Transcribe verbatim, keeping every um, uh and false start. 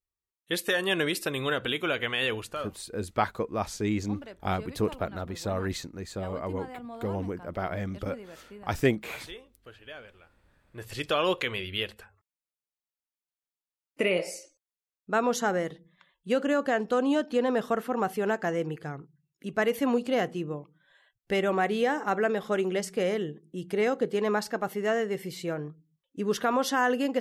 Este año no he visto ninguna película que me haya gustado. As backup last season, Hombre, pues uh, we talked about Nabi Sar recently, so I won't go on with about him. But I think. ¿Sí? Pues iré a verla. Necesito algo que me divierta. Tres. Vamos a ver. Yo creo que Antonio tiene mejor formación académica y parece muy creativo, pero María habla mejor inglés que él y creo que tiene más capacidad de decisión. Y buscamos a alguien que